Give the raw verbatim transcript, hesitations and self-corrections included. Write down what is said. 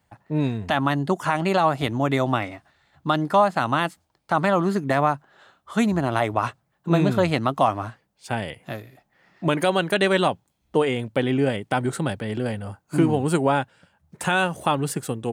แต่มันทุกครั้งที่เราเห็นโมเดลใหม่มันก็สามารถทำให้เรารู้สึกได้ว่าเฮ้ยนี่มันอะไรวะมันไม่เคยเห็นมาก่อนวะใช่เออเหมือนก็มันก็ develop ตัวเองไปเรื่อยๆตามยุคสมัยไปเรื่อยๆเนาะคือผมรู้สึกว่าถ้าความรู้สึกส่วนตัว